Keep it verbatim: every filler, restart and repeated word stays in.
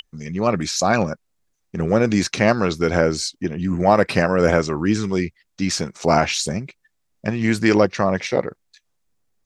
and you want to be silent. You know, one of these cameras that has, you know, you want a camera that has a reasonably decent flash sync, and you use the electronic shutter.